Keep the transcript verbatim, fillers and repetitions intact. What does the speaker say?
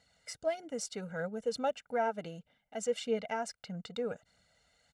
explained this to her with as much gravity as if she had asked him to do it.